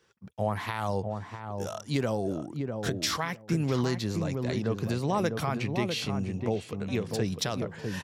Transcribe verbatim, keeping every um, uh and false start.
on how, on how uh, you know, uh, you know, contracting you know, religions like that, you know, because there's a lot of contradictions in both of them, you know, to each other.